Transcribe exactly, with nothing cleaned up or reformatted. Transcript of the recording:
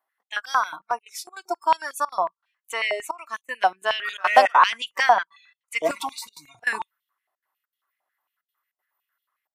있다가 막 스몰 토크 하면서 이제 서로 같은 남자를 만난 걸 아니까 이제 엄청 그, 친해진다. 네,